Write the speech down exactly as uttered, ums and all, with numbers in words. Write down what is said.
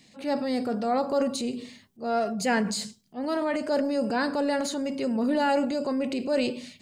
रखा एक दल करुच्ची जांच। अंगनवाड़ी कर्मी और गाँ कल्याण समिति और महिला आरोग्य कमिटी परी